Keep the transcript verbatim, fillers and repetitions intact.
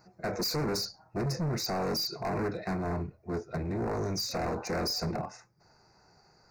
At the service, Wynton Marsalis honored Amon with a New Orleans-style jazz send-off.